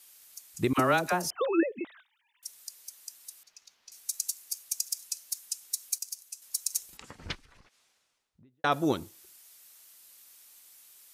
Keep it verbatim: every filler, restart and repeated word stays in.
The maracas. The jabon.